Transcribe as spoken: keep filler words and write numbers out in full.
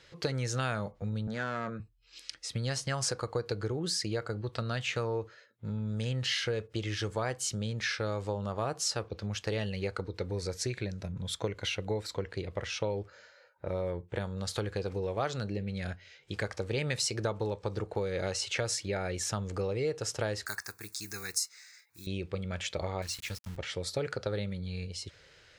будто, не знаю, у меня... С меня снялся какой-то груз, и я как будто начал меньше переживать, меньше волноваться, потому что реально я как будто был зациклен, там, ну, сколько шагов, сколько я прошел, э, прям настолько это было важно для меня, и как-то время всегда было под рукой, а сейчас я и сам в голове это стараюсь как-то прикидывать и понимать, что ага, сейчас там прошло столько-то времени, и